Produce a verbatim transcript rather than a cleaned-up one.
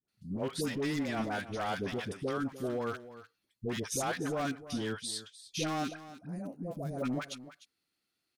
Mostly Davey on that drive. They get to third and four. They decide to run Pierce. John, I don't know if I had much